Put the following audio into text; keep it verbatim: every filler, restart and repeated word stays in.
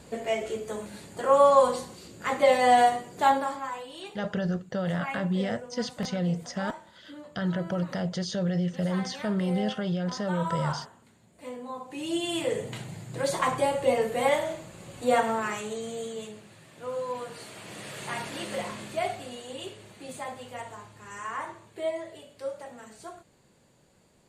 Begitu. Terus ada contoh lain. La productora aviat s'especialitzà en reportatges sobre diferents famílies reials europees. Bel mobil. Terus ada bel-bel yang lain. Terus tadi berarti jadi bisa dikatakan bel itu termasuk